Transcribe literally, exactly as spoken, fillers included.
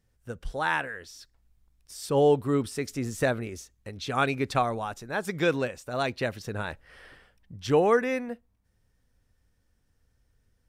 the Platters, soul group sixties and seventies, and Johnny Guitar Watson. That's a good list. I like Jefferson High. Jordan